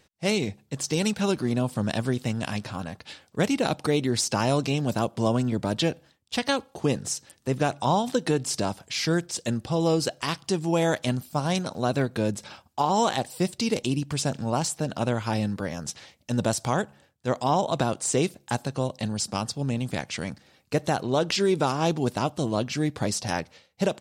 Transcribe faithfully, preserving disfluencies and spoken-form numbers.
Hey, it's Danny Pellegrino from Everything Iconic. Ready to upgrade your style game without blowing your budget? Check out Quince. They've got all the good stuff, shirts and polos, activewear and fine leather goods, all at fifty to eighty percent less than other high-end brands. And the best part? They're all about safe, ethical, and responsible manufacturing. Get that luxury vibe without the luxury price tag. Hit up